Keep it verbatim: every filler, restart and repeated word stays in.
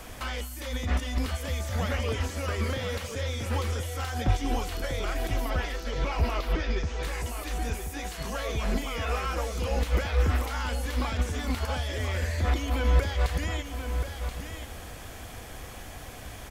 I ain't saying it didn't taste right. Man, James was a sign that you was paid. I get my shit about my business. Since the sixth grade, me and Lotto go back to eyes in my gym class. Even back then.